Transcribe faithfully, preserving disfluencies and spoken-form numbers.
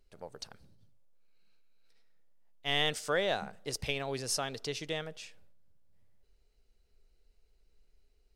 of overtime. And Freya, is pain always a sign of tissue damage?